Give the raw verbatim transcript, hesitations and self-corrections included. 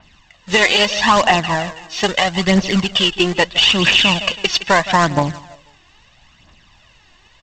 There is, however, some evidence indicating that Shoshenq is preferable.